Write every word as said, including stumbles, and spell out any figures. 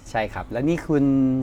ใช่ครับแล้วนี่คุณ